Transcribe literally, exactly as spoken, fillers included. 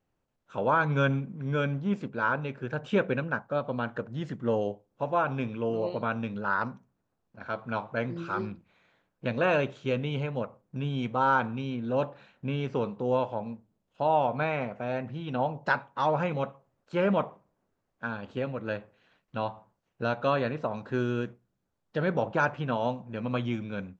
เขาว่าเงินเงินยี่สิบล้านเนี่ยคือถ้าเทียบเป็นน้ำหนักก็ประมาณเกือบยี่สิบโลเพราะว่าหนึ่งโลอืประมาณหนึ่งล้านนะครับนอกแบงค์พันมอย่างแรกเลยเคลียร์หนี้ให้หมดหนี้บ้านหนี้รถหนี้ส่วนตัวของพ่อแม่แฟนพี่น้องจัดเอาให้หมดเคลียร์ให้หมดอ่าเคลียร์หมดเลยเนาะแล้วก็อย่างที่สองคือจะไม่บอกญาติพี่น้องเดี๋ยวมันมายืมเงิน